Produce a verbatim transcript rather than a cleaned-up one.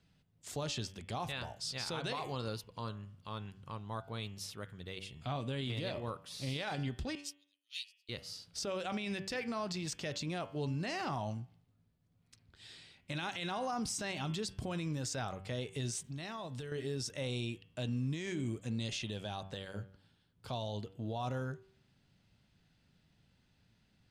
flushes the golf yeah, balls. Yeah, so I they, bought one of those on on on Mark Wayne's recommendation. Oh, there you and go. It works. And yeah, and you're pleased. Yes. So I mean, the technology is catching up. Well, now, and I and all I'm saying, I'm just pointing this out. Okay, is now there is a a new initiative out there called Water